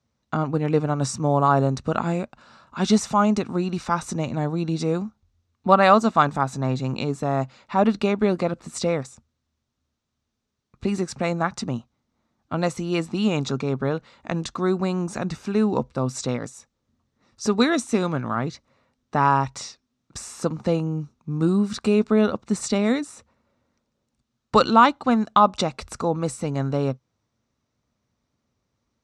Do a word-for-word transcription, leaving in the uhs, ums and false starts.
um, when you're living on a small island. But I, I just find it really fascinating. I really do. What I also find fascinating is uh, how did Gabriel get up the stairs? Please explain that to me. Unless he is the angel Gabriel and grew wings and flew up those stairs. So we're assuming, right, that something moved Gabriel up the stairs. But like when objects go missing and they